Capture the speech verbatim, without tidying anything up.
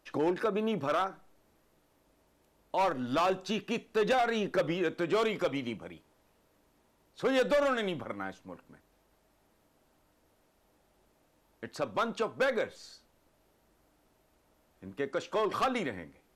Account कभी नहीं भरा और लालची की तिजारी कभी तिजोरी कभी नहीं भरी। सो ये दोनों ने नहीं भरना इस मुल्क में। It's a bunch of beggars. इनके कशकोल खाली रहेंगे।